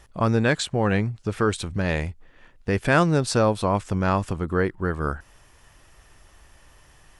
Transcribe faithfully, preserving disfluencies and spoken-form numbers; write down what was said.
On the next morning, the first of May, they found themselves off the mouth of a great river.